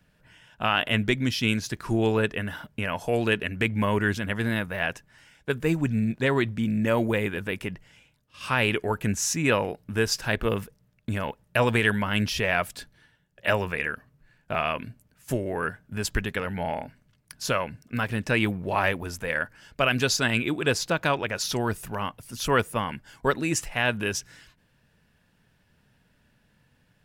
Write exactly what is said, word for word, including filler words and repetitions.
uh, and big machines to cool it and, you know, hold it, and big motors and everything like that, that they would there would be no way that they could hide or conceal this type of, you know, elevator mine shaft elevator um, for this particular mall. So I'm not going to tell you why it was there, but I'm just saying it would have stuck out like a sore, thro- sore thumb, or at least had this